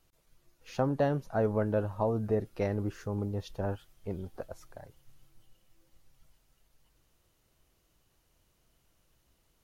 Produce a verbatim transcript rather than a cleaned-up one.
Sometimes I wonder how there can be so many stars in the sky.